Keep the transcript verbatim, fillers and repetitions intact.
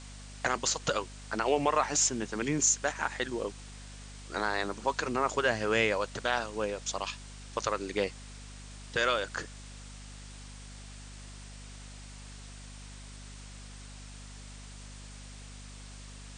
انا اتبسطت قوي. انا اول مره احس ان تمارين السباحه حلوه قوي. انا يعني بفكر ان انا اخدها هوايه واتبعها هوايه بصراحه الفتره اللي جايه. إنت ايه رايك؟